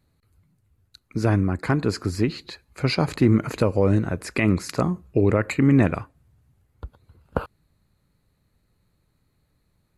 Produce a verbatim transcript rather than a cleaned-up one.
Sein markantes Gesicht verschaffte ihm öfter Rollen als Gangster oder Krimineller.